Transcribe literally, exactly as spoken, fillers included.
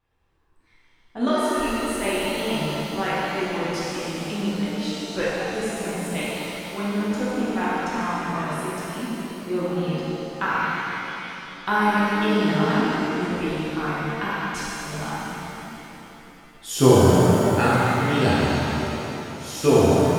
And lots of people say in like they want it in English, but this is a mistake. When you're talking about a town or a city, you'll need I. I'm in Milan would be I'm at Milan. Sono a Milano. Sono